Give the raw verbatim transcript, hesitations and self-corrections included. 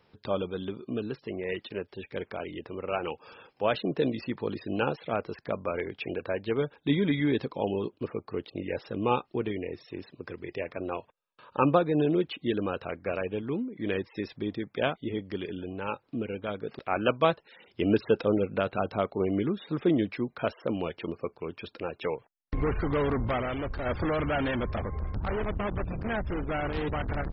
ታለበልብ መለስተኛ የጭነት ተሽከርካሪ እየተመራ ነው። በዋሽንግተን ዲሲ ፖሊስና ስርዓተ አስከባሪዎች እንደታጀበ ልዩ ልዩ የተቃውሞ መፈክሮችን እያሰማ ወደ ዩናይትድ ስቴትስ ምክር ቤት ያቀናው። አምባገነኖች የልማት አጋር አይደሉም። ዩናይትድ ስቴትስ በኢትዮጵያ የሕግ ልዕልና መረጋገጥ አለባት፣ የምትሰጠውን እርዳታ ታቁም የሚሉ ሰልፈኞቹ ካሰሟቸው መፈክሮች ውስጥ ናቸው። ጎሹ ገብሩ ይባላል። ከፍሎሪዳ ነው የመጣሁት። የመጣሁበት ምክንያት ዛሬ ባገራ